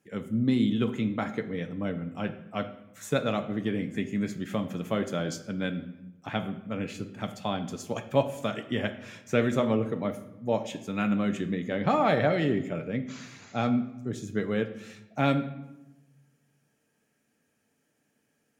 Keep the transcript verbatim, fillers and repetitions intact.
of me looking back at me at the moment. I, I set that up at the beginning thinking this would be fun for the photos, and then I haven't managed to have time to swipe off that yet. So every time I look at my watch, it's an emoji of me going, hi, how are you, kind of thing, um, which is a bit weird. Um,